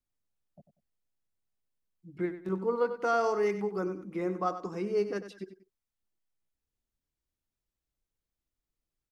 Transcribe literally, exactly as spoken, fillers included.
बिल्कुल रखता है, और एक वो गन- गेंदबाज तो है ही एक अच्छी।